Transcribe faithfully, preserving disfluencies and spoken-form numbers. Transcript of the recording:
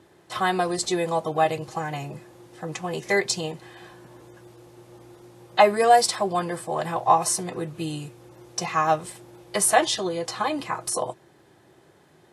time I was doing all the wedding planning from twenty thirteen, I realized how wonderful and how awesome it would be to have essentially a time capsule.